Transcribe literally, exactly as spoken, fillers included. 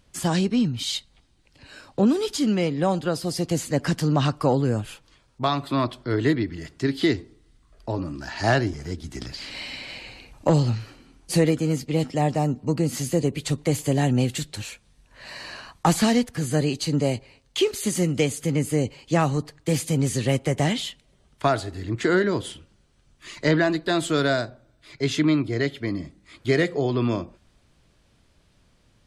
Sahibiymiş. Onun için mi Londra sosyetesine katılma hakkı oluyor? Banknot öyle bir bilettir ki onunla her yere gidilir. Oğlum, söylediğiniz biletlerden bugün sizde de birçok desteler mevcuttur. Asalet kızları içinde kim sizin destenizi yahut destenizi reddeder? Farz edelim ki öyle olsun. Evlendikten sonra eşimin gerek beni gerek oğlumu